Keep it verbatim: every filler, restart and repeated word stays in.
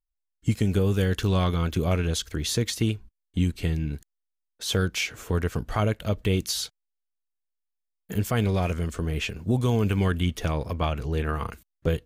You can go there to log on to Autodesk three sixty. You can search for different product updates and find a lot of information. We'll go into more detail about it later on, but